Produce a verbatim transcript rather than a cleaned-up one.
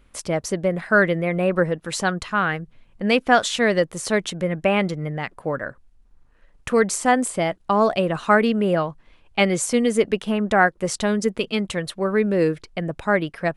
Steps had been heard in their neighborhood for some time, and they felt sure that the search had been abandoned in that quarter. Towards sunset, all ate a hearty meal, and as soon as it became dark, the stones at the entrance were removed, and the party crept